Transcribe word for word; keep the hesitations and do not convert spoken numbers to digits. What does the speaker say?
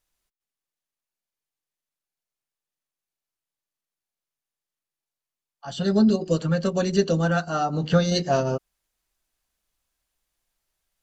আসলে বন্ধু, প্রথমে তো বলি যে তোমার আহ, মুখে ওই